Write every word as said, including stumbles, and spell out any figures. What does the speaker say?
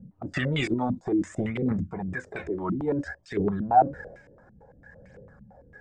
Asimismo, se distinguen en diferentes categorías según el M A P.